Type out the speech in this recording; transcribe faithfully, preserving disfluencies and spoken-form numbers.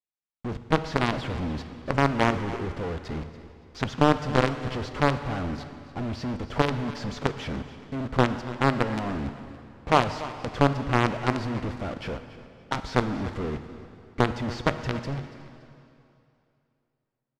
With books and arts reviews of unrivaled authority. Subscribe today for just twelve pounds and receive a twelve-week subscription in print and online. Plus a twenty pounds Amazon gift voucher. Absolutely free. Go to Spectator